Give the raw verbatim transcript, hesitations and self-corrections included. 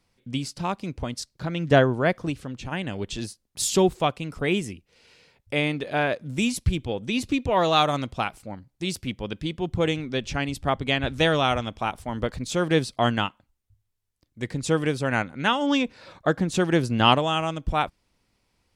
these talking points coming directly from China, which is so fucking crazy. And uh, these people, these people are allowed on the platform. These people, the people putting the Chinese propaganda, they're allowed on the platform, but conservatives are not. The conservatives are not. Not only are conservatives not allowed on the platform,